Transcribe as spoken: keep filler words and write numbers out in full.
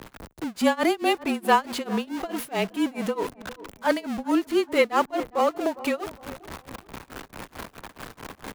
જ્યારે મેં પિઝા જમીન પર ફેંકી દીધો અને ભૂલથી તેના પર પગ મૂક્યો